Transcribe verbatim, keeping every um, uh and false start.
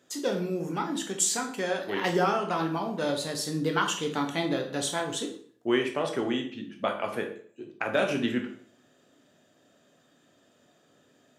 Tu sais, d'un mouvement, est-ce que tu sens qu'ailleurs oui. dans le monde, c'est une démarche qui est en train de, de se faire aussi? Oui, je pense que oui. Puis, ben, en fait, à date, je l'ai vu